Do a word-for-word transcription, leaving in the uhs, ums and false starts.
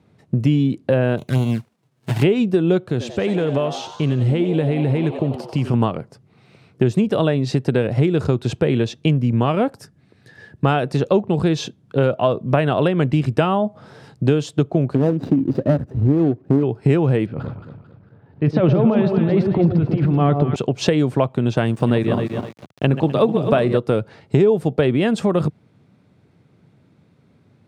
die uh, een redelijke speler was in een hele, hele, hele competitieve markt. Dus niet alleen zitten er hele grote spelers in die markt, maar het is ook nog eens uh, al, bijna alleen maar digitaal. Dus de concurrentie is echt heel, heel, heel hevig. Dit zou zomaar eens de meest competitieve markt op, op S E O-vlak kunnen zijn van Nederland. En er komt ook nog bij dat er heel veel P B N's worden ge-